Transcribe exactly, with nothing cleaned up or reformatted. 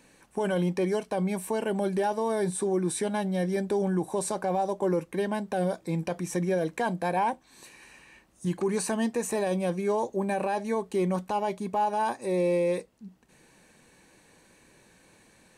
Bueno, el interior también fue remoldeado en su evolución añadiendo un lujoso acabado color crema en, ta en tapicería de alcántara. Y curiosamente se le añadió una radio que no estaba equipada eh,